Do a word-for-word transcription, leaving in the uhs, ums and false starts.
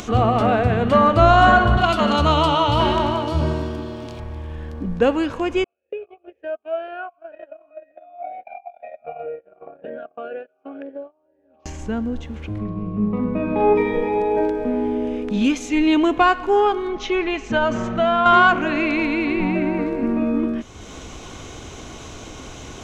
La, la, la, la, la, la. Да выходит, саночушки. Если мы покончили со старым,